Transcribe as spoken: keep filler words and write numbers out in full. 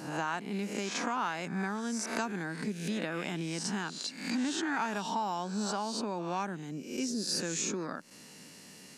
that, and if they try, Maryland's governor could veto any attempt. Commissioner Ida Hall, who's also a waterman, isn't so sure.